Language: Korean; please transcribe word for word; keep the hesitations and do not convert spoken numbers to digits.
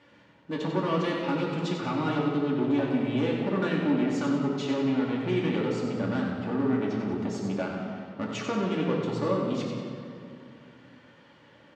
네, 정부는 어제 방역조치 강화 여부 등을 논의하기 위해 코로나십구 일상회복 지원위원회 회의를 열었습니다만 결론을 내지는 못했습니다. 추가 논의를 거쳐서 이십